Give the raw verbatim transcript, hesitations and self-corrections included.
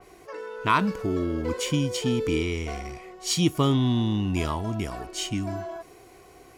南浦凄凄别，西风袅袅秋。